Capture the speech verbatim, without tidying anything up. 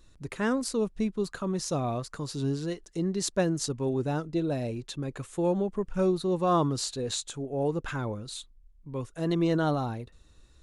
The Council of People's Commissars considers it indispensable without delay to make a formal proposal of armistice to all the powers, both enemy and allied,